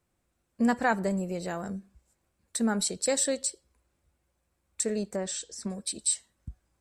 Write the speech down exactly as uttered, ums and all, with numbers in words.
"Naprawdę nie wiedziałem, czy mam się cieszyć, czyli też smucić."